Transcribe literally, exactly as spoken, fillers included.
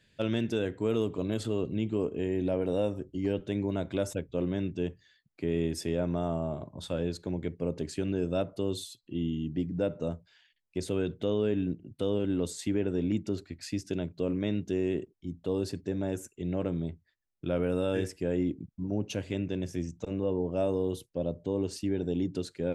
Totalmente de acuerdo con eso, Nico. Eh, la verdad, yo tengo una clase actualmente que se llama, o sea, es como que protección de datos y Big Data, que sobre todo el, todos los ciberdelitos que existen actualmente y todo ese tema es enorme. La verdad Sí, es que hay mucha gente necesitando abogados para todos los ciberdelitos que